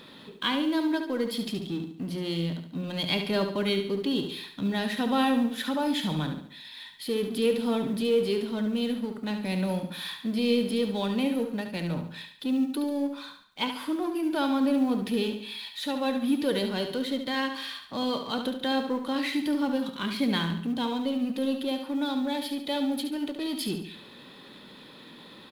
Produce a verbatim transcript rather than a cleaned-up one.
আইন আমরা করেছি ঠিকই যে মানে একে অপরের প্রতি আমরা সবার সবাই সমান। সে যে ধর্ম যে যে ধর্মের হোক না কেন, যে যে বর্ণের হোক না কেন, কিন্তু এখনও কিন্তু আমাদের মধ্যে সবার ভিতরে হয়তো সেটা অ, অতটা প্রকাশিতভাবে আসে না, কিন্তু আমাদের ভিতরে কি এখনো আমরা সেটা মুছে ফেলতে পেরেছি?